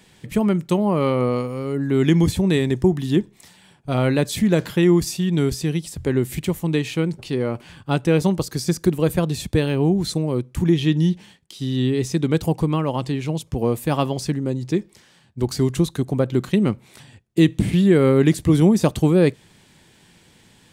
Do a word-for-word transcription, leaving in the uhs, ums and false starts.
Et puis en même temps, euh, l'émotion n'est pas oubliée. Euh, Là-dessus, il a créé aussi une série qui s'appelle Future Foundation, qui est euh, intéressante parce que c'est ce que devraient faire des super-héros, où sont euh, tous les génies qui essaient de mettre en commun leur intelligence pour euh, faire avancer l'humanité. Donc c'est autre chose que combattre le crime. Et puis euh, l'explosion, il s'est retrouvé avec